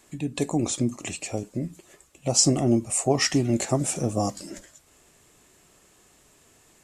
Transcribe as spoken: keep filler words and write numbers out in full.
Viele Deckungsmöglichkeiten lassen einen bevorstehenden Kampf erwarten.